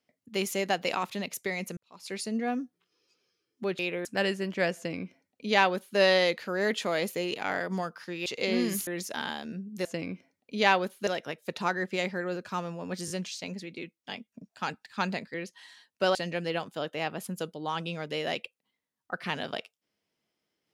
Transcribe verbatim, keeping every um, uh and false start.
they say that they often experience imposter syndrome, which that is interesting. Yeah, with the career choice, they are more creative. Is mm. um this thing. Yeah, with the like like photography, I heard was a common one, which is interesting because we do like con- content creators, but like, syndrome, they don't feel like they have a sense of belonging, or they like are kind of like